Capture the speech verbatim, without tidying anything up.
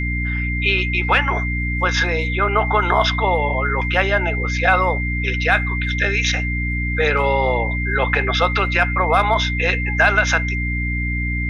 Y, y bueno, pues eh, yo no conozco lo que haya negociado el Yaco que usted dice, pero lo que nosotros ya probamos eh, da la satisfacción